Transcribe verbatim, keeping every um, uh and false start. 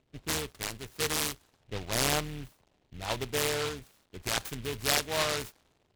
Kansas City, the Rams, now the Bears, the Jacksonville Jaguars.